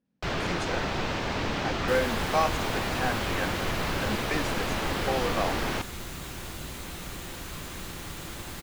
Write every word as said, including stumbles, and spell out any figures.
Computer had grown faster than Tangier, and business had fallen off.